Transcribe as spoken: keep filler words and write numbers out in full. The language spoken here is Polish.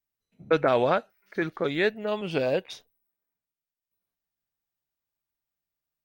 Dodała tylko jedną rzecz